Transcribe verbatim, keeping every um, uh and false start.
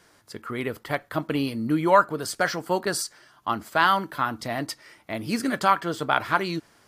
It's a creative tech company in New York with a special focus on found content. And he's going to talk to us about how to use